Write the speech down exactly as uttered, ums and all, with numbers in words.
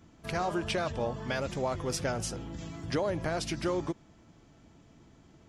Calvary Chapel, Manitowoc, Wisconsin. Join Pastor Joe